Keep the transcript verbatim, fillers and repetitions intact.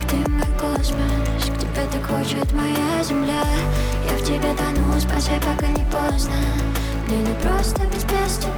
Ты мой космос, к тебе так хочет моя земля. Я в тебе тону, спасай, пока не поздно. Мне не просто быть без тебя.